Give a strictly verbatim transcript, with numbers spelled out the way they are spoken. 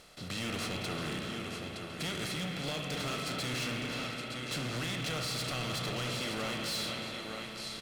beautiful to read. If you love the Constitution, to read Justice Thomas the way he writes,